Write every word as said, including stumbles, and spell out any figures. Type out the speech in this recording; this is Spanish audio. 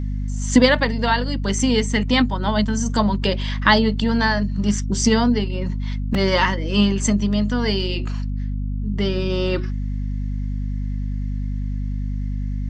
se hubiera perdido algo y pues sí, es el tiempo, ¿no? Entonces como que hay aquí una discusión de, de, ah, el sentimiento de, de